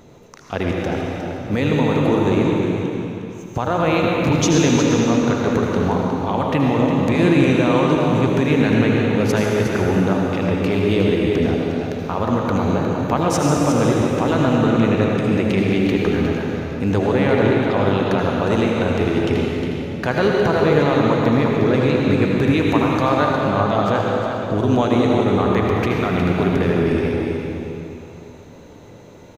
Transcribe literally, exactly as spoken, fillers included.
அறிவித்தார். மேலும் அவர் கூறுகையில், பறவையை பூச்சிகளை மட்டும்தான் கட்டுப்படுத்துமா? அவற்றின் மூலம் வேறு ஏதாவது மிகப்பெரிய நன்மை விவசாயத்திற்கு உண்டா என்ற கேள்வியை அவர் எழுப்பினார். அவர் மட்டுமல்ல, பல சந்தர்ப்பங்களில் பல நண்பர்களிடம் இந்த கேள்வியை கேட்டுள்ளனர். இந்த உரையாடலில் அவர்களுக்கான பதிலை நான் தெரிவிக்கிறேன். கடல் பறவைகளால் மட்டுமே உலகில் மிகப்பெரிய பணக்கார நாடாக உருமாறிய ஒரு நாட்டை பற்றி நான் இங்கு குறிப்பிட விரும்புகிறேன்.